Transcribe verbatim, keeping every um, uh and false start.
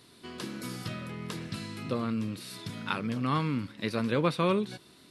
Doncs el meu nom és Andreu Bassols